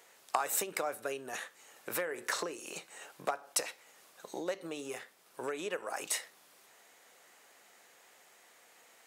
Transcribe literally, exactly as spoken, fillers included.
I think I've been uh, very clear, but uh, let me reiterate.